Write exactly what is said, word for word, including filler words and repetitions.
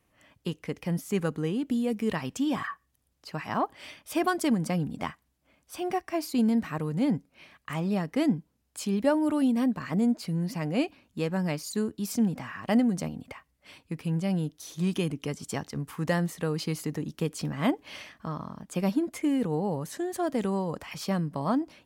It could conceivably be a good idea. 좋아요. 세 번째 문장입니다. 생각할 수 있는 바로는 알약은 질병으로 인한 많은 증상을 예방할 수 있습니다. 라는 문장입니다. 이거 굉장히 길게 느껴지죠. 좀 부담스러우실 수도 있겠지만 어, 제가 힌트로 순서대로 다시 한번